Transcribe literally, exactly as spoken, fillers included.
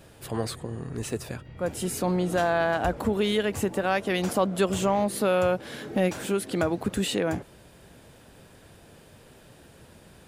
Vraiment ce qu'on essaie de faire. Quand ils sont mis à, à courir, et cetera, qu'il y avait une sorte d'urgence, euh, quelque chose qui m'a beaucoup touchée, ouais.